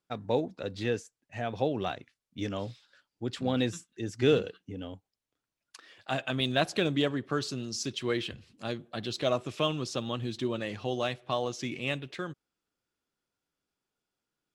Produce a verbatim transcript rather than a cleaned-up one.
uh, both, or just have whole life? You know, which one is, is good, you know? I, I mean, that's going to be every person's situation. I, I just got off the phone with someone who's doing a whole life policy and a term